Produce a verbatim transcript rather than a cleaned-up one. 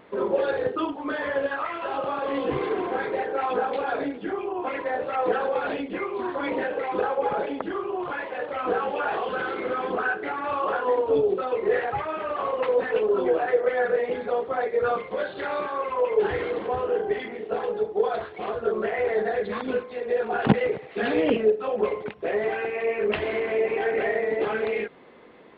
The boy is Superman, that's why he you. Bring that song, that's why he you. Bring that song, that's why he you. Bring that song, that's why he you. Bring that song, that's why he you. Know my song. So yeah, oh, hey, Raven, he's gonna crank it up for sure. I ain't supposed to be me, soldier boy. I'm the man. Have you looking at my neck? That is over. Damn, man.